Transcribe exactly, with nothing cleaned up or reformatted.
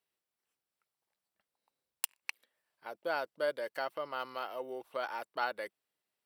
Akpe akpe ɖeka ƒe mama ewo ƒe akpa ɖeka.